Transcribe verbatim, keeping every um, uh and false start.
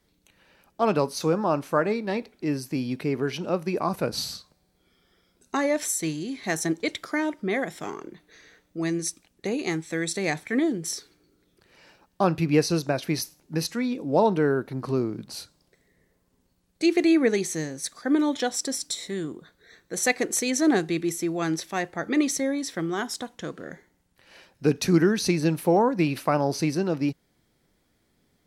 On Adult Swim on Friday night is the U K version of The Office. I F C has an It Crowd Marathon, Wednesday and Thursday afternoons. On PBS's Masterpiece Mystery, Wallander concludes. D V D releases Criminal Justice two, the second season of B B C One's five-part miniseries from last October. The Tudors Season four, the final season of the